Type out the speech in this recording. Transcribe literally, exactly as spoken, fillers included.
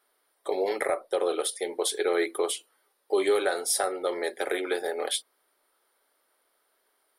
como un raptor de los tiempos heroicos, huyó lanzándome terribles denuestos.